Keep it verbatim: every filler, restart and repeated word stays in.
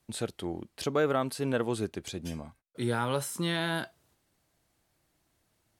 koncertů, třeba i v rámci nervozity před nima? Já vlastně